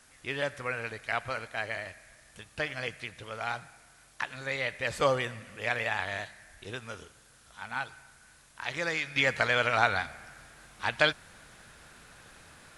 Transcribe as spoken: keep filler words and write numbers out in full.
ஈழத்தமிழர்களை காப்பதற்காக திட்டங்களை தீட்டுவதால் அன்றைய டெசோவின் வேலையாக இருந்தது. ஆனால் அகில இந்திய தலைவர்களான அடல்